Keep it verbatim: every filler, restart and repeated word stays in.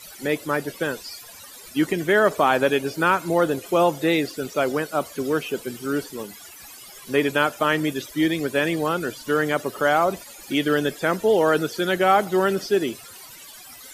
make my defense. You can verify that it is not more than twelve days since I went up to worship in Jerusalem. And they did not find me disputing with anyone or stirring up a crowd, either in the temple or in the synagogues or in the city.